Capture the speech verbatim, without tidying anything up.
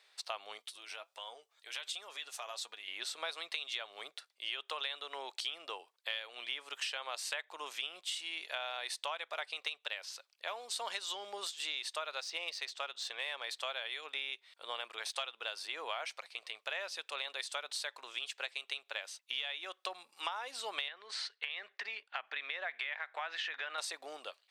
Gostar muito do Japão. Eu já tinha ouvido falar sobre isso, mas não entendia muito. E eu tô lendo no Kindle é, um livro que chama Século vinte, a História para Quem Tem Pressa. É um, são resumos de história da ciência, história do cinema, história... Eu li, eu não lembro, a história do Brasil, acho, para quem tem pressa. Eu tô lendo a história do século vinte para quem tem pressa. E aí eu tô mais ou menos entre a Primeira Guerra quase chegando na Segunda.